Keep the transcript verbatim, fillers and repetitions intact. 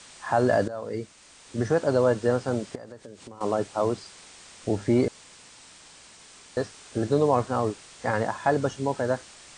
حل اداء ايه بشويه ادوات، زي مثلا في اداه كان اسمها لايت هاوس، وفي الاثنين دول معروفين قوي. يعني حل باش الموقع ده